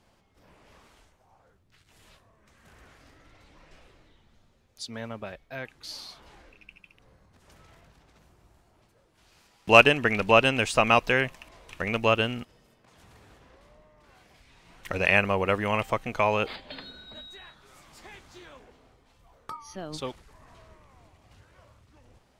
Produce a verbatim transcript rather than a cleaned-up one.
It's mana by X. Blood in, bring the blood in. There's some out there. Bring the blood in. Or the anima, whatever you want to fucking call it. So. so